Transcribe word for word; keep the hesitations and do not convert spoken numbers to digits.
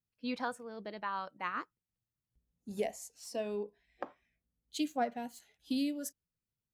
Can you tell us a little bit about that? Yes. So Chief Whitepath, he was